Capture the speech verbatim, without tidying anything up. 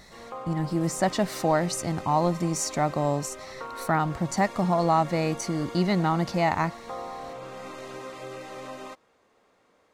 You know, he was such a force in all of these struggles, from Protect Kaho'olawe to even Mauna Kea Act.